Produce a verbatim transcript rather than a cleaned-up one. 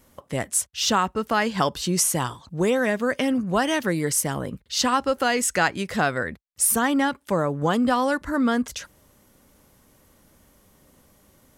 fits. Shopify helps you sell. Wherever and whatever you're selling, Shopify's got you covered. Sign up for a one dollar per month trial.